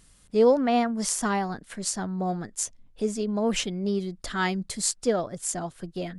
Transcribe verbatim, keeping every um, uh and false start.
The old man was silent for some moments. His emotion needed time to still itself again.